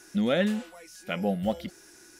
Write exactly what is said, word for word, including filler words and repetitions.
Noël, enfin bon, moi qui